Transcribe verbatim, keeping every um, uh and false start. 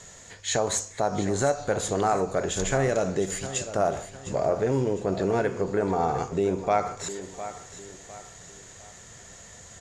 și-au stabilizat personalul care și așa era deficitar. Avem în continuare problema de impact